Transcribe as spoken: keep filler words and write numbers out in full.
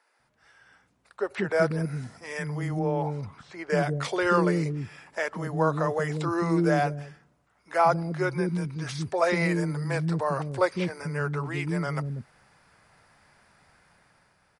Scripture doesn't, and we will see that clearly as we work our way through that. God's goodness is displayed in the midst of our affliction, and there's a reason and a